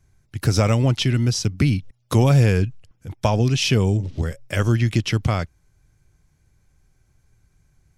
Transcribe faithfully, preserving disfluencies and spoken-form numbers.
Because I don't want you to miss a beat, go ahead and follow the show wherever you get your podcast.